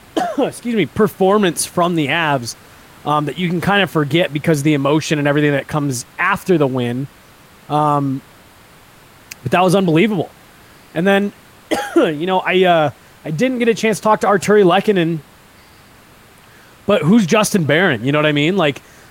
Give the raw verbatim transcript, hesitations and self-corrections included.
excuse me, performance from the Avs um, that you can kind of forget because of the emotion and everything that comes after the win. Um, but that was unbelievable. And then, you know, I uh, I didn't get a chance to talk to Artturi Lehkonen, but who's Justin Barron? You know what I mean? Like,